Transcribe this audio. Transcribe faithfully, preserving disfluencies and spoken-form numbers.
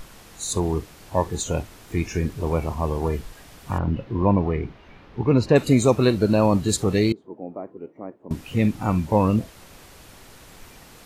Soul Orchestra featuring Loetta Holloway and Runaway. We're going to step things up a little bit now on Disco Days. We're going back with a track from Kim and Burren.